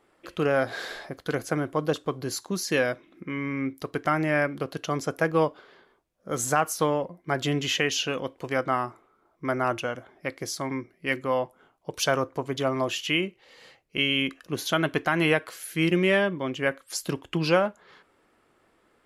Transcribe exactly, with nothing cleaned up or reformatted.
które, które chcemy poddać pod dyskusję, to pytanie dotyczące tego, za co na dzień dzisiejszy odpowiada menadżer, jakie są jego obszary odpowiedzialności i lustrzane pytanie, jak w firmie bądź jak w strukturze